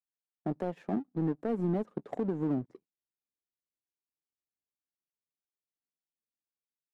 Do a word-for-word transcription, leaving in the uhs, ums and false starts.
en tâchant de ne pas y mettre trop de volonté.